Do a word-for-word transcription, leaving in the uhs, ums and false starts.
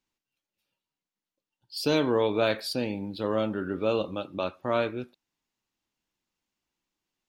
Several vaccines are under development by private